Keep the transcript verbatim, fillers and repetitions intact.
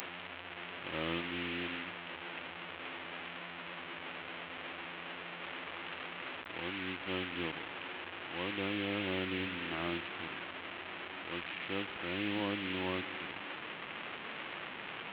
آمين. والفجر وليال عشر والشفع والوتر